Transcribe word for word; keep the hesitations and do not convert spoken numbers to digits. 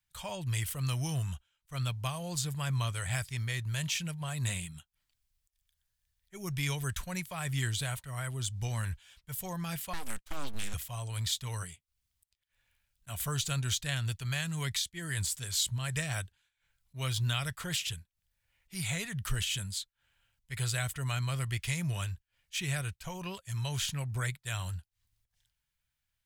called me from the womb. From the bowels of my mother hath he made mention of my name. It would be over twenty-five years after I was born before my father told me the following story. Now first understand that the man who experienced this, my dad, was not a Christian. He hated Christians because after my mother became one, she had a total emotional breakdown.